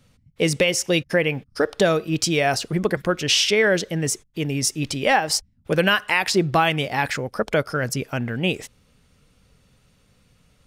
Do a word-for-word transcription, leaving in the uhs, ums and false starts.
is basically creating crypto E T Fs where people can purchase shares in this in these E T Fs where they're not actually buying the actual cryptocurrency underneath.